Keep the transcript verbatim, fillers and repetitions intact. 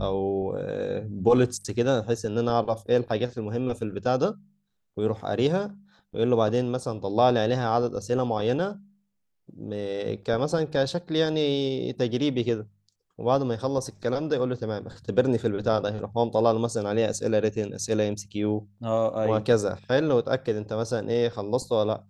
او بولتس كده، بحيث ان انا اعرف ايه الحاجات المهمه في البتاع ده، ويروح قاريها ويقول له بعدين مثلا طلع لي عليها عدد اسئله معينه، م- كمثلا كشكل يعني تجريبي كده. وبعد ما يخلص الكلام ده يقول له تمام اختبرني في البتاع ده، يروح هو مطلع له مثلا عليها اسئله ريتن، اسئله ام سي كيو، اه ايوه. وهكذا. حل وتاكد انت مثلا ايه خلصت ولا لا.